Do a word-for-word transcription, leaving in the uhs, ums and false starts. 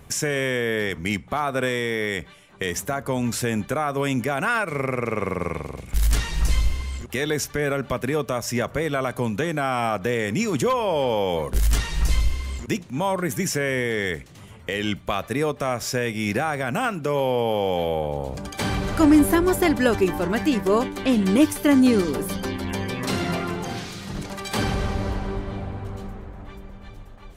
Dice, mi padre está concentrado en ganar. ¿Qué le espera al Patriota si apela a la condena de New York? Dick Morris dice, el Patriota seguirá ganando. Comenzamos el bloque informativo en Extra News.